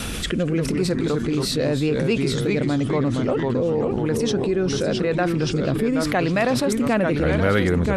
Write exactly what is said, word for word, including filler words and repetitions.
της Κοινοβουλευτικής Επιτροπής Διεκδίκησης των Γερμανικών Οφειλών, ο βουλευτής ο κύριος Τριαντάφυλλος Μηταφίδης. Καλημέρα σας, τι κάνετε κύριε? Καλημέρα κύριε Μηταφίδη.